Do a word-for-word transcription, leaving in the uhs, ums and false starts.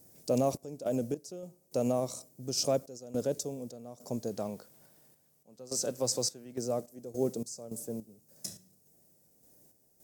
Danach bringt eine Bitte, danach beschreibt er seine Rettung und danach kommt der Dank. Und das ist etwas, was wir, wie gesagt, wiederholt im Psalm finden.